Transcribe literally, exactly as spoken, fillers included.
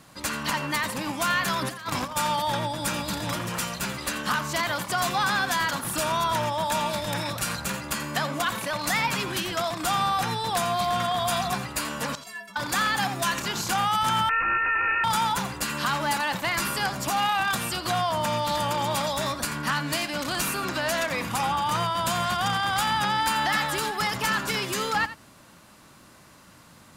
And ask me why don't I hold our shadows over that soul. The what's the lady we all know, a lot of what to show. However, everything still turns to gold, and maybe listen very hard. That you will come to you.